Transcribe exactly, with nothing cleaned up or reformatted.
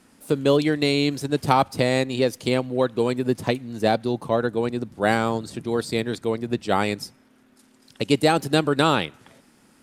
familiar names in the top ten. He has Cam Ward going to the Titans, Abdul Carter going to the Browns, Shedeur Sanders going to the Giants. I get down to number nine.